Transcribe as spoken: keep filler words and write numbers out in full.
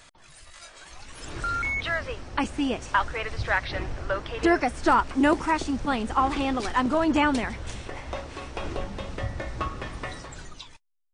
Jersey. I see it. I'll create a distraction. Locating... Durga, stop. No crashing planes. I'll handle it. I'm going down there.